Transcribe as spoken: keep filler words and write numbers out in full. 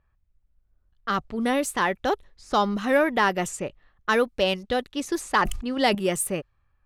আপোনাৰ ছাৰ্টত ছম্ভাৰৰ দাগ আছে আৰু পেণ্টত কিছু চাটনিও লাগি আছে।